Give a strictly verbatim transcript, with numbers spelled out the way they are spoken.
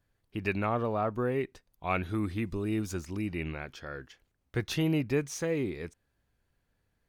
He did not elaborate on who he believes is leading that charge. Pacini did say it's